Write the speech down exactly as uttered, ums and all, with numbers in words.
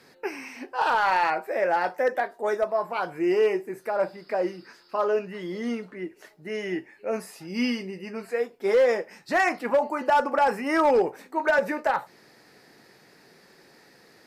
Ah, sei lá, tanta coisa pra fazer. Esses caras ficam aí falando de I N P E, de Ancine, de não sei o quê. Gente, vamos cuidar do Brasil, que o Brasil tá...